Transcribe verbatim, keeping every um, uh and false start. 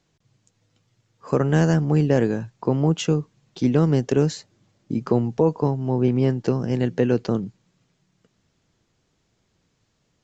Jornada muy larga, con muchos kilómetros y con poco movimiento en el pelotón.